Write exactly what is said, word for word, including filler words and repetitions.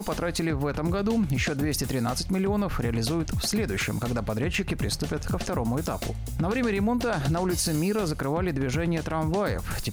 потратили в этом году, еще двести тринадцать миллионов реализуют в следующем, когда подрядчики приступят ко второму этапу. На время ремонта на улице Мира закрывали движение трамваев.